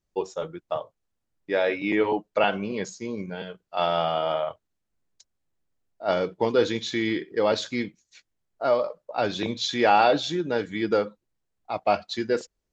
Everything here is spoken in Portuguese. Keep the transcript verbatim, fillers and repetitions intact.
pô, sabe, e tal. E aí, eu, para mim, assim, né, a, a, quando a gente, eu acho que a, a gente age na vida a partir dessa